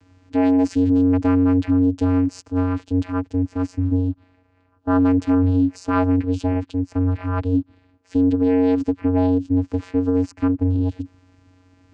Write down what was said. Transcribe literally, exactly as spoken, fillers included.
During this evening, Madame Montoni danced, laughed, and talked incessantly, while Montoni, silent, reserved, and somewhat haughty, seemed weary of the parade and of the frivolous company it had